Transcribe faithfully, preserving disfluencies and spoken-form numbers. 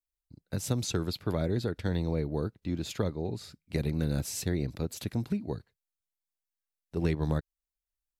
as some service providers are turning away work due to struggles getting the necessary inputs to complete work. The labor market